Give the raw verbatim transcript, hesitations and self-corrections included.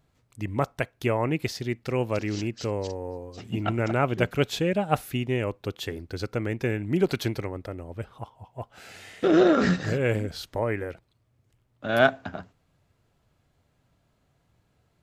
di Mattacchioni che si ritrova riunito in una nave da crociera a fine Ottocento, esattamente nel milleottocentonovantanove. Oh, oh, oh. Eh, spoiler. Eh.